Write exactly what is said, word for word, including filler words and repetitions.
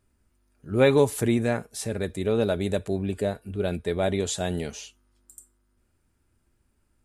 Luego Frida se retiró de la vida pública durante varios años.